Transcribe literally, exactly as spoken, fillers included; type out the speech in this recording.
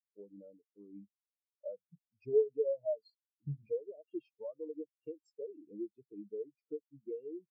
forty-nine to three. Uh, Georgia has Georgia actually struggled against Kent State. It was just a very tricky game.